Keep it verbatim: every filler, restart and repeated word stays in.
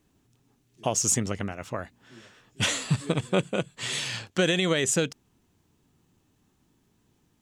Also seems like a metaphor. Yeah. But anyway, so